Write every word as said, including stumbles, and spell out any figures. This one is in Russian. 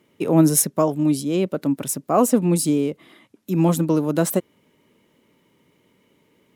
И он засыпал в музее, потом просыпался в музее, и можно было его достать.